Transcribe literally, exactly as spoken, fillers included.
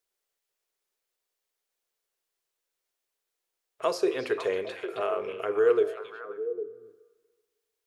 I'll say entertained. Um, I rarely